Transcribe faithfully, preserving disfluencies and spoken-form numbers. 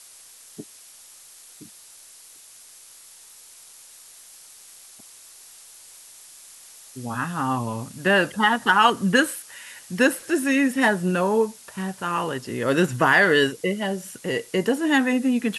Wow. The pathol this this disease has no pathology, or this virus, it has it it doesn't have anything you can